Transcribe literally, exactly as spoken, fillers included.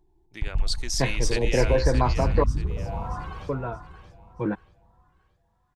Digamos que sí, Que sería, puede ser más sería, apto sería, con la, con la